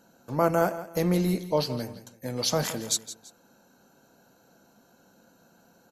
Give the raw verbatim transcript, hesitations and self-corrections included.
hermana Emily Osment en Los Ángeles.